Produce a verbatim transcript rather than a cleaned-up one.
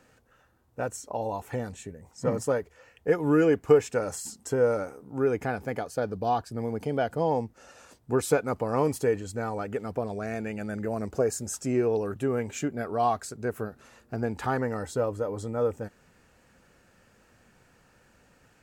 that's all offhand shooting. So mm. it's like, it really pushed us to really kind of think outside the box. And then when we came back home, we're setting up our own stages now, like getting up on a landing and then going and placing steel or doing, shooting at rocks at different, and then timing ourselves. That was another thing.